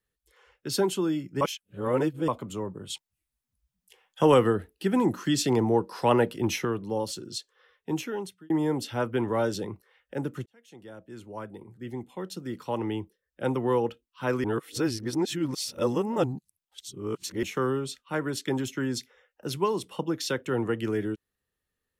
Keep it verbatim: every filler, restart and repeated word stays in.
Essentially, they are on shock absorbers. However, given increasing and more chronic insured losses, insurance premiums have been rising, and the protection gap is widening, leaving parts of the economy and the world highly nervous. Insurers, high-risk industries, as well as public sector and regulators